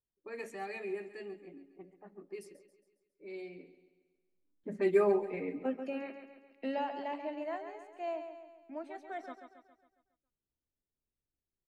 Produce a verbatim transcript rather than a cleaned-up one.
puede que se haga evidente en, en- en estas noticias. Eh, qué sé yo, eh, Porque la, la realidad es que muchas personas